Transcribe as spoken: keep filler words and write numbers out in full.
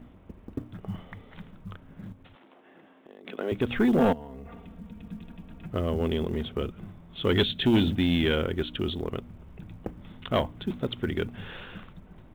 Can I make it three long? Uh, one you let me split. So I guess two is the uh, I guess two is the limit. Oh, two, that's pretty good.